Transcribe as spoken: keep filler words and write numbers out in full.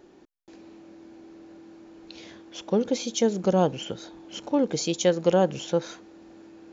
сколько сейчас градусов сколько сейчас градусов